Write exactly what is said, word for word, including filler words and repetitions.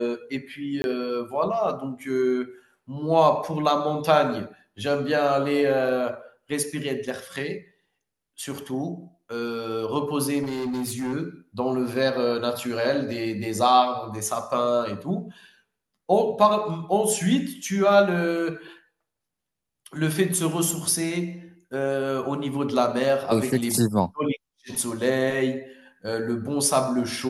Euh, et puis euh, voilà, donc euh, moi pour la montagne, j'aime bien aller euh, respirer de l'air frais, surtout euh, reposer mes, mes yeux dans le vert euh, naturel des, des arbres, des sapins et tout. En- par- ensuite, tu as le, le fait de se ressourcer euh, au niveau de la mer Ah, avec les effectivement. beaux levers de soleil, euh, le bon sable chaud.